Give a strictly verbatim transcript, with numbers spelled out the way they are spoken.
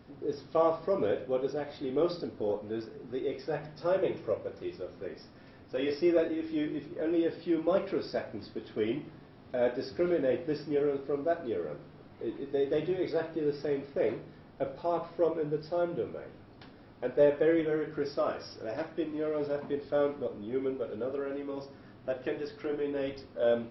is far from it. What is actually most important is the exact timing properties of this. So you see that if you if only a few microseconds between uh, discriminate this neuron from that neuron. It, it, they, they do exactly the same thing, apart from in the time domain. And they're very, very precise. There have been neurons that have been found, not in human, but in other animals, that can discriminate um,